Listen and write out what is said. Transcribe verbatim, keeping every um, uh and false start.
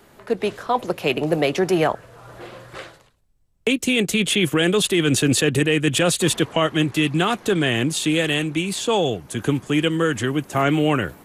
could be complicating the major deal. A T and T Chief Randall Stephenson said today the Justice Department did not demand C N N be sold to complete a merger with Time Warner.